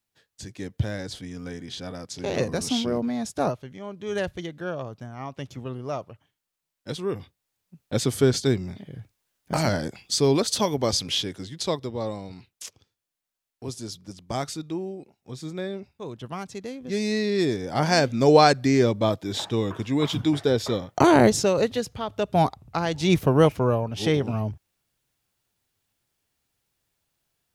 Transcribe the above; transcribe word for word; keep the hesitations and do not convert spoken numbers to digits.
to get past for your lady. Shout out to you. Yeah, that's some shit. Real man stuff. If you don't do that for your girl, then I don't think you really love her. That's real. That's a fair statement. Yeah. All right, right, so let's talk about some shit because you talked about um, what's this this boxer dude? What's his name? Oh, Gervonta Davis. Yeah, yeah, yeah. I have no idea about this story. Could you introduce that, sir? All right, so it just popped up on I G for real, for real, on the Shade Room.